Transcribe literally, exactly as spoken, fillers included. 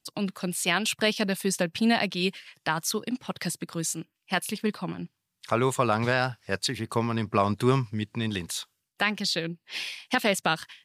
und Konzernsprecher der voestalpine A G, dazu im Podcast begrüßen. Herzlich willkommen. Hallo Frau Langweier, herzlich willkommen im Blauen Turm mitten in Linz. Dankeschön. Herr Felsbach,